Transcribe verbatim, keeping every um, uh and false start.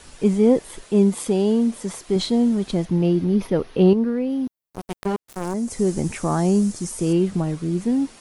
is this insane suspicion which has made me so angry by my friends who have been trying to save my reason?